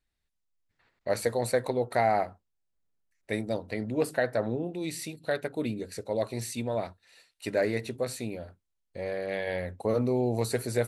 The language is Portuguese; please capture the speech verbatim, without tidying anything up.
Aí você consegue colocar. Tem, não, tem duas cartas mundo e cinco cartas coringa que você coloca em cima lá. Que daí é tipo assim, ó. É, quando você fizer